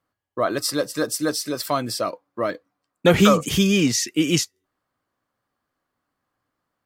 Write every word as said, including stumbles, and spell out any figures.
Right, let's let's let's let's let's find this out. Right. No, he oh. he is. It is.